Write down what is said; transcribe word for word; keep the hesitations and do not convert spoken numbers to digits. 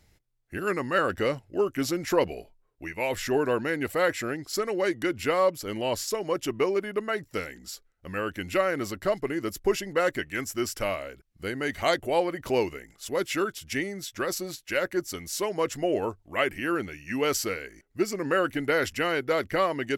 Here in America, work is in trouble. We've offshored our manufacturing, sent away good jobs, and lost so much ability to make things. American Giant is a company that's pushing back against this tide. They make high-quality clothing, sweatshirts, jeans, dresses, jackets, and so much more right here in the U S A. Visit American Giant dot com and get